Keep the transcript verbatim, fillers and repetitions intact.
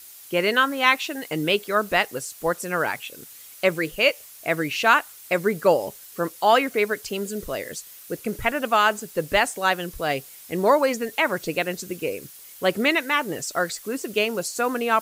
Get in on the action and make your bet with Sports Interaction. Every hit, every shot, every goal from all your favorite teams and players. With competitive odds, the best live in play, and more ways than ever to get into the game. Like Minute Madness, our exclusive game with so many opportunities.